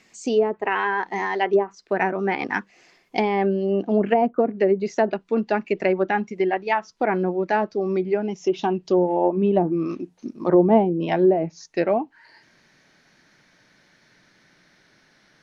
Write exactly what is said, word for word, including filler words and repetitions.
sia tra eh, la diaspora romena. Um, un record registrato appunto anche tra i votanti della diaspora, hanno votato un milione e seicentomila romeni all'estero.